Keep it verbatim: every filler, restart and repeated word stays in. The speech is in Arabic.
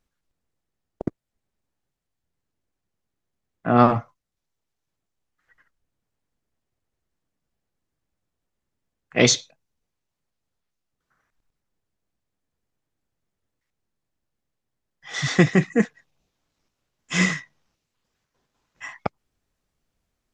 اه. عشق.